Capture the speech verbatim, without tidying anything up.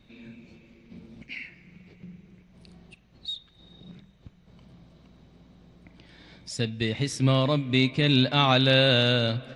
سبح اسم ربك الأعلى